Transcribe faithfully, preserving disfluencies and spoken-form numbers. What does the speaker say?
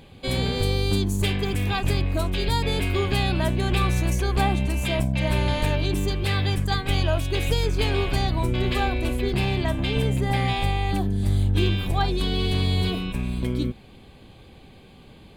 Il s'est écrasé quand il a découvert la violence sauvage de cette terre. Il s'est bien rétamé lorsque ses yeux ouverts ont pu voir défiler la misère. Il croyait qu'il